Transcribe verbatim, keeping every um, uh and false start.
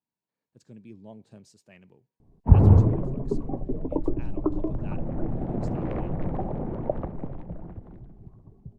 that's going to be long-term sustainable. That's what you're going to focus on. And to add on top of that, you can start